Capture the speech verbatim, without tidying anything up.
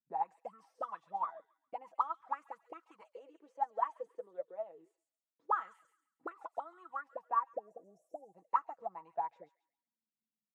bags isn't so much more, and is all priced at fifty to eighty percent less than similar brands. Plus, Quince only works with factories that use safe and ethical manufacturing.